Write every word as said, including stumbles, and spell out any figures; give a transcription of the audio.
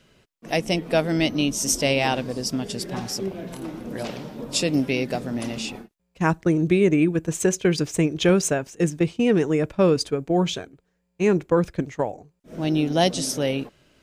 I think government needs to stay out of it as much as possible, really. It shouldn't be a government issue. Kathleen Beatty with the Sisters of Saint Joseph's is vehemently opposed to abortion and birth control. When you legislate